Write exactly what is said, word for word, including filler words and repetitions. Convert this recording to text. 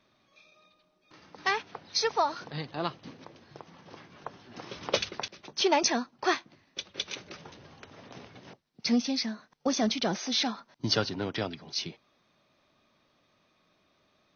哎，师傅。哎，来了。去南城，快！程先生，我想去找四少。殷小姐能有这样的勇气，